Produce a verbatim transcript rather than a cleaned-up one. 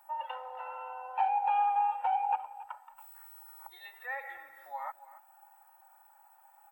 Il était une fois